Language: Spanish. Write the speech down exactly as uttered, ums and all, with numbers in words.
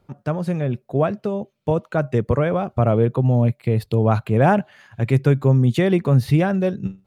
Estamos en el cuarto podcast de prueba para ver cómo es que esto va a quedar. Aquí estoy con Michelle y con Ciander.